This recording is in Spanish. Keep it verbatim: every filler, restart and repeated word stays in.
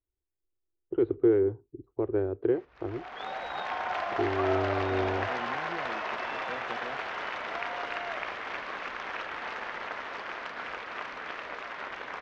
Creo que se puede jugar de a tres también. Eh,